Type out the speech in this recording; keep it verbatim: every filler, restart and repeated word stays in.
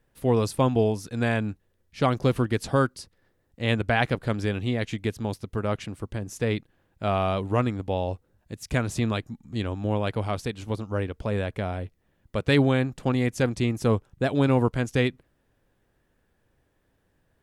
for those fumbles. And then Sean Clifford gets hurt, and the backup comes in, and he actually gets most of the production for Penn State uh, running the ball. It's kind of seemed like, you know, more like Ohio State just wasn't ready to play that guy. But they win twenty-eight seventeen, so that win over Penn State,